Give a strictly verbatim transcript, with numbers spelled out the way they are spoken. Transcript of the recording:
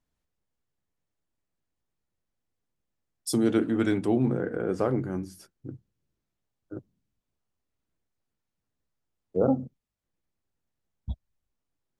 Was du mir da über den Dom äh, sagen kannst. Ja?